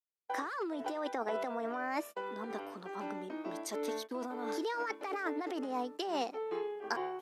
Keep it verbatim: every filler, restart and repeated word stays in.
皮を剥いておいた方がいいと思います。なんだこの番組めっちゃ適当だな。切り終わったら鍋で焼いて、あ